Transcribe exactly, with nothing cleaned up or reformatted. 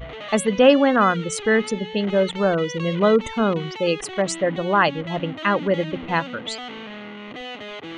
As the day went on, the spirits of the Fingoes rose, and in low tones they expressed their delight at having outwitted the Kaffirs.